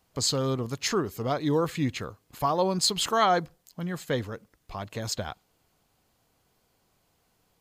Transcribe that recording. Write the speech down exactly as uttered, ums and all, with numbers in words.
episode of The Truth About Your Future. Follow and subscribe on your favorite podcast app.